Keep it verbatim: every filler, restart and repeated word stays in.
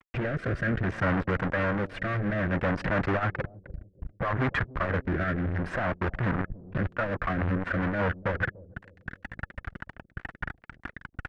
He also sent his sons with a band of strong men against Antiochus, while he took part of the army himself with him, and fell upon him from another quarter.